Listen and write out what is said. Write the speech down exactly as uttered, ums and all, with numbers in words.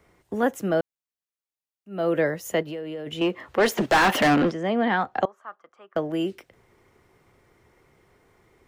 Let's motor. Motor, said Yo-Yoji. Where's the bathroom? Does anyone else have to take a leak?